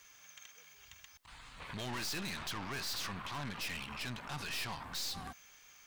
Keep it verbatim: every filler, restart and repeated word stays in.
more resilient to risks from climate change and other shocks.